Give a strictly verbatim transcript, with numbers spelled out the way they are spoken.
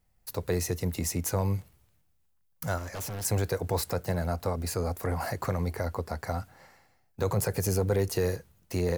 stopäťdesiat tisícom. Ja si myslím, že to je opodstatnené na to, aby sa zatvorila ekonomika ako taká. Dokonca, keď si zoberiete tie